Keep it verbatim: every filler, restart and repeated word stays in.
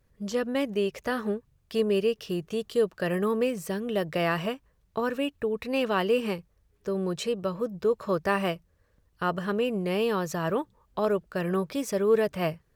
जब मैं देखता हूँ कि मेरे खेती के उपकरणों में ज़ंग लग गया है और वे टूटने वाले हैं तो मुझे बहुत दुख होता है। अब हमें नए औजारों और उपकरणों की ज़रूरत है।